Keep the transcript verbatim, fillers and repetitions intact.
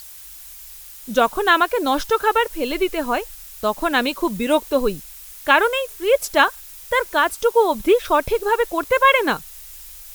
যখন আমাকে নষ্ট খাবার ফেলে দিতে হয় তখন আমি খুব বিরক্ত হই, কারণ এই ফ্রিজটা তার কাজটুকু অবধি সঠিকভাবে করতে পারে না।